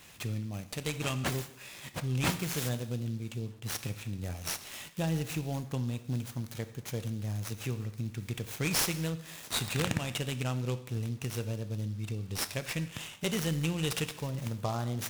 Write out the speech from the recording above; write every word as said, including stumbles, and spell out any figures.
join my Telegram group. Link is available in video description, guys. Guys, if you want to make money from crypto trading, guys, if you're looking to get a free signal, so join my Telegram group. Link is available in video description. It is a new listed coin on Binance